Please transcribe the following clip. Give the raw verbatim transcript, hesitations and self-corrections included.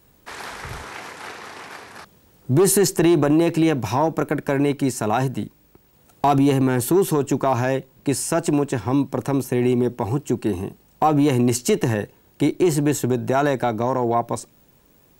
विश्व स्तरीय बनने के लिए भाव प्रकट करने की सलाह दी। अब यह महसूस हो चुका है कि सचमुच हम प्रथम श्रेणी में पहुंच चुके हैं। अब यह निश्चित है कि इस विश्वविद्यालय का गौरव वापस